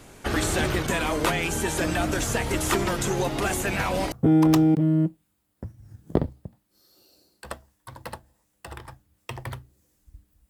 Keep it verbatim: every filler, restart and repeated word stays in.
Every second that I waste is another second sooner to a blessing I want.